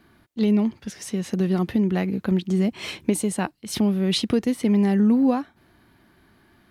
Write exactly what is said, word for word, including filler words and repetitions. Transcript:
les noms, parce que c'est, ça devient un peu une blague, comme je disais. Mais c'est ça. Si on veut chipoter, c'est Mena Lua.